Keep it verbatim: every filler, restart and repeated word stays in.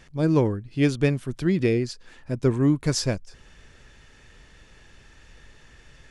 My lord, he has been for three days at the Rue Cassette.